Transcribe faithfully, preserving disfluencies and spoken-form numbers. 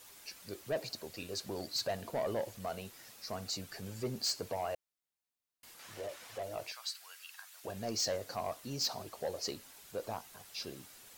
the reputable dealers will spend quite a lot of money trying to convince the buyer that they are trustworthy, and when they say a car is high quality, that that actually